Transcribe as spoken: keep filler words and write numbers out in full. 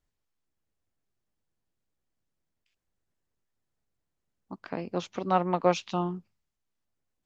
Ok, eles por norma gostam.